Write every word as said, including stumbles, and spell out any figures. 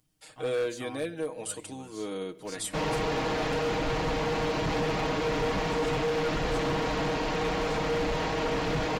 Euh, Lionel, on se retrouve euh, pour la suite.